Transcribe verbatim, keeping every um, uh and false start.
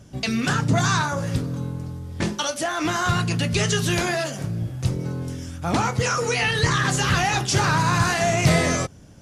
And my priority, all the time I get to get you through it. I hope you realize I have tried.